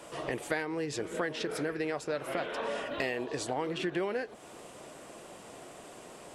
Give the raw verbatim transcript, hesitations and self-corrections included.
and families and friendships and everything else to that effect. And as long as you're doing it,